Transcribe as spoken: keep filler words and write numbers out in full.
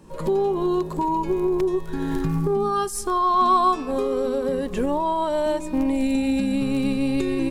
Cuckoo, the summer draweth near.